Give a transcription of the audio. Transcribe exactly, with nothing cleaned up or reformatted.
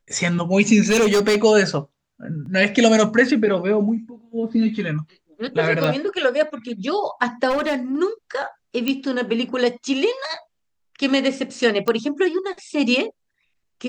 Siendo muy sincero, yo peco de eso. No es que lo menosprecie, pero veo muy poco cine chileno, Yo te la verdad. recomiendo que lo veas porque yo hasta ahora nunca he visto una película chilena que me decepcione. Por ejemplo, hay una serie que